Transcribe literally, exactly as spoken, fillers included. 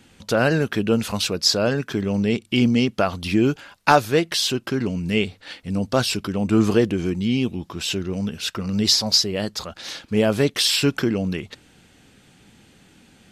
que donne François de Sales, que l'on est aimé par Dieu avec ce que l'on est, et non pas ce que l'on devrait devenir ou que ce, l'on, ce que l'on est censé être, mais avec ce que l'on est.